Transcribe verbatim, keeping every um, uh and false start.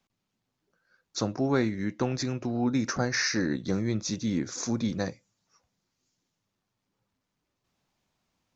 总部位于东京都立川市营运基地敷地内。